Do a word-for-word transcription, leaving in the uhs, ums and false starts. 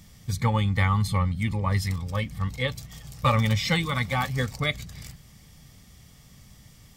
is going down, so I'm utilizing the light from it. But I'm going to show you what I got here quick.